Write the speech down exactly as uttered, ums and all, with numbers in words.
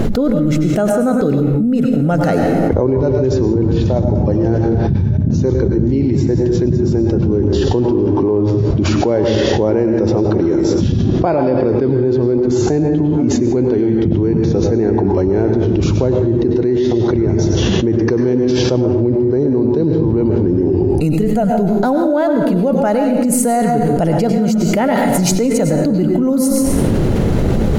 Doutor do Hospital Sanatório Mirko Macai. A unidade nesse momento está a acompanhar cerca de mil setecentos e sessenta doentes com tuberculose, dos quais quarenta são crianças. Para a lepra, temos nesse momento cento e cinquenta e oito doentes a serem acompanhados, dos quais vinte e três são crianças. Medicamentos, estamos muito bem, não temos problemas nenhum. Entretanto, há um ano que o aparelho que serve para diagnosticar a resistência da tuberculose